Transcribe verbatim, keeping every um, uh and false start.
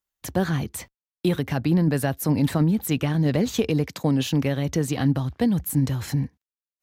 bereit. Ihre Kabinenbesatzung informiert Sie gerne, welche elektronischen Geräte Sie an Bord benutzen dürfen.